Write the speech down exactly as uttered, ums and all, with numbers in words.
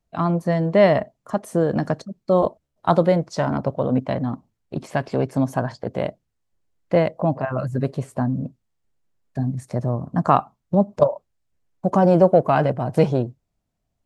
安全で、かつ、なんかちょっとアドベンチャーなところみたいな行き先をいつも探してて、で、今回はウズベキスタンに行ったんですけど、なんかもっと他にどこかあればぜひ